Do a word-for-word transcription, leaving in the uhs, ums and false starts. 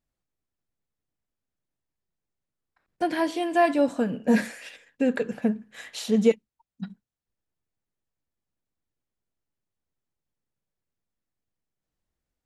但他现在就很，这个很时间。